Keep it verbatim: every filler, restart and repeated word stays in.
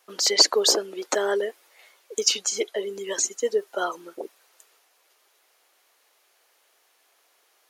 Francesco Sanvitale étudie à l'université de Parme.